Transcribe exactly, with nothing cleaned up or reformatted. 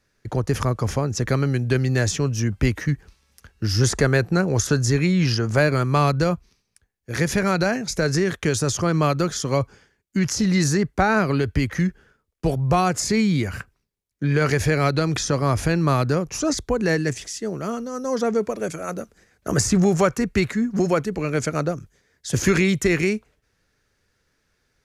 les comtés francophones. C'est quand même une domination du P Q. Jusqu'à maintenant, on se dirige vers un mandat référendaire, c'est-à-dire que ce sera un mandat qui sera utilisé par le P Q pour bâtir le référendum qui sera en fin de mandat. Tout ça, c'est pas de la, de la fiction. Non, non, non, j'en veux pas de référendum. Non, mais si vous votez P Q, vous votez pour un référendum. Ce fut réitéré